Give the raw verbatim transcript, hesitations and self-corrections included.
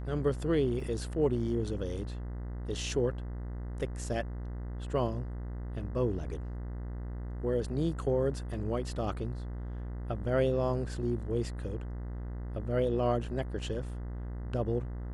Number three is forty years of age, is short, thick-set, strong, and bow-legged. Wears knee cords and white stockings, a very long-sleeved waistcoat, a very large neckerchief, doubled